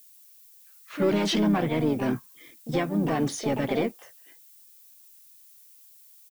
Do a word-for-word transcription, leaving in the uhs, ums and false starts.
Floreix la margarida, hi ha abundància d'agret.